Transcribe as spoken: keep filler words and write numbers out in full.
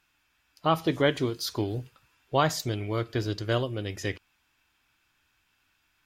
After graduate school, Weissman worked as a development executive.